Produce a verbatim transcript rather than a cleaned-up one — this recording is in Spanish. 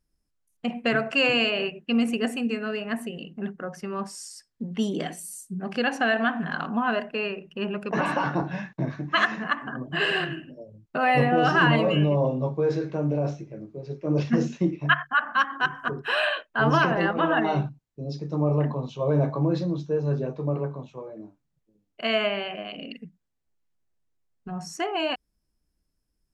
Espero que, que me siga sintiendo bien así en los próximos días. No quiero saber más nada. Vamos a ver qué, qué es lo que pasa. No, no, no puede Bueno, ser, no, Jaime. no, no puede ser tan drástica, no puede ser tan drástica. Vamos Tienes que a ver, vamos a ver. tomarla, tienes que tomarla con su avena. ¿Cómo dicen ustedes allá tomarla con su avena? Eh, no sé,